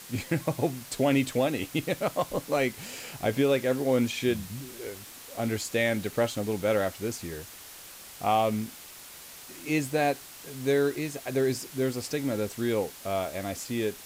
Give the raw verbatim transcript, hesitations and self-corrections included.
you know, twenty twenty, you know, like, I feel like everyone should understand depression a little better after this year. Um, is that there is, there is, there's a stigma that's real, uh, and I see it